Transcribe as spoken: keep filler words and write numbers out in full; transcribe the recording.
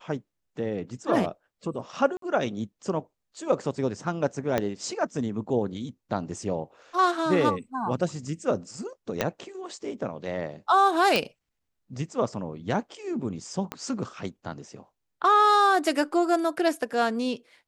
入って、実はちょうど春ぐらいに、その中学卒業でさんがつぐらいで、しがつに向こうに行ったんですよ。で、私実はずっと野球をしていたので、あ、はい。実はその野球部にそすぐ入ったんですよ。ああ、じゃあ学校のクラスとかに